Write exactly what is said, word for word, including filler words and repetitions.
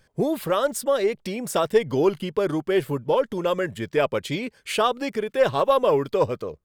હું ફ્રાન્સમાં એક ટીમ સાથે ગોલકીપર રૂપે ફૂટબોલ ટૂર્નામેન્ટ જીત્યા પછી શાબ્દિક રીતે હવામાં ઉડતો હતો.